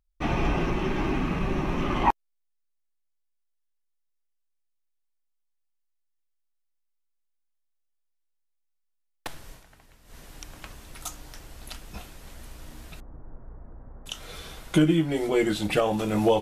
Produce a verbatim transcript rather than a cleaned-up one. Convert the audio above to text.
Good evening, ladies and gentlemen, and welcome.